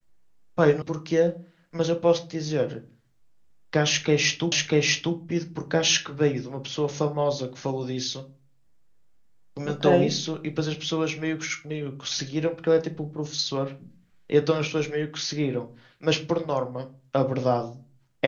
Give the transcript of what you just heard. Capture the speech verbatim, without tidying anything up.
Pá, eu não sei porquê, mas eu posso dizer que acho que é estúpido, acho que é estúpido porque acho que veio de uma pessoa famosa que falou disso, Ok. comentou isso e depois as pessoas meio que, meio que seguiram porque ele é tipo um professor. E então as pessoas meio que seguiram. Mas por norma, a verdade